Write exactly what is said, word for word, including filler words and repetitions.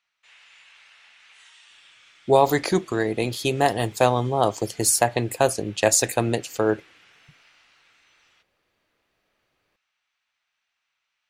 While recuperating, he met and fell in love with his second cousin, Jessica Mitford.